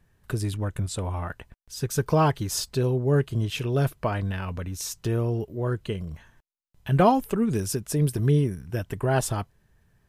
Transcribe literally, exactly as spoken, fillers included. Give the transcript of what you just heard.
because he's working so hard. Six o'clock, he's still working. He should have left by now, but he's still working. And all through this, it seems to me that the grasshopper